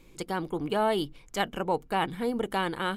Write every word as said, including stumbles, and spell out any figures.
กิจกรรมกลุ่มย่อยจัดระบบการให้บริการอา